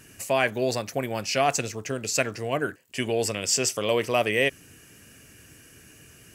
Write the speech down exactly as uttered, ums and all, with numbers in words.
Five goals on twenty-one shots and has returned to center two hundred. Two goals and an assist for Loic Lavieille.